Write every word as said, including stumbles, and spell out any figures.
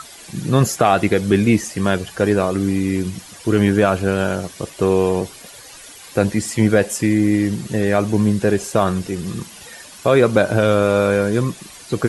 non statica, è bellissima, eh, per carità, lui pure mi piace, ha fatto tantissimi pezzi e album interessanti. Poi vabbè, eh, io so